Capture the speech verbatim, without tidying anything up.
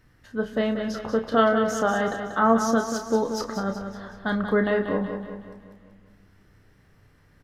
the famous Qatari side Al Sadd Sports Club and Grenoble.